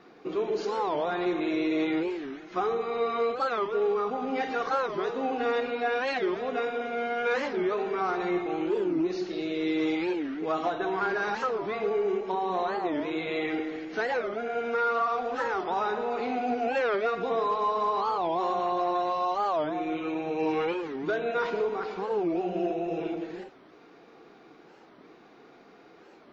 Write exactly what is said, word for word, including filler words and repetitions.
أنتم صاغرين فانطلقوا وهم يتخافتون ألا يدخلنها اليوم عليكم مسكين وغدوا على حرف قادرين فلما رأوها قالوا إنا لضالون بل نحن محرومون